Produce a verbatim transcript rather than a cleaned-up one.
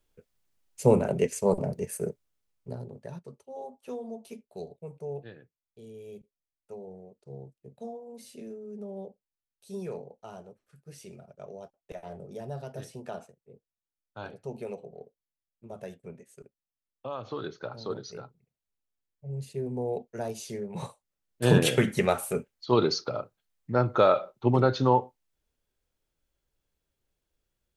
そうなんですそうなんです。なので、あと東京も結構本当、ええ。えっと、東京今週の金曜、あの、福島が終わって、あの、山形ええ。新幹線で、あの、はい。東京の方、また行くんです。ああ、そうですか、なので、そうですか。今週も来週もええ、東京行きます。そうですか。なんか、友で、達の